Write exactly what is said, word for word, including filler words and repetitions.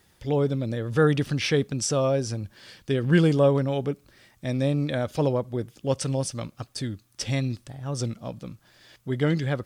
deploy them, and they're a very different shape and size, and they're really low in orbit, and then uh, follow up with lots and lots of them, up to ten thousand of them. We're going to have a